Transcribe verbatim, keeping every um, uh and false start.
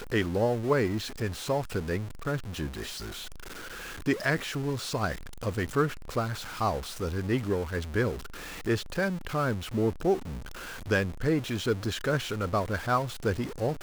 a long ways in softening prejudices. The actual sight of a first-class house that a Negro has built is ten times more potent than pages of discussion about a house that he ought